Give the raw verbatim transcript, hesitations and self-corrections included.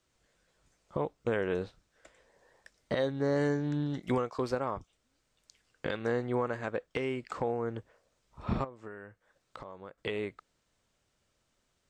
Oh, there it is. And then you want to close that off. And then you want to have an a colon hover, comma, a